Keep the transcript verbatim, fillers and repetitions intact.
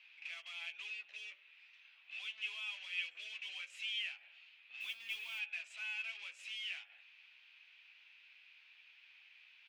gabaninku mun yi wa wa yahudu wasiya mun yi wa nasara wasiya